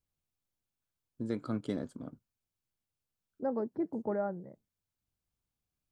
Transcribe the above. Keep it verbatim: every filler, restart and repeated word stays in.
全然関係ないやつもある。なんか結構これあんね。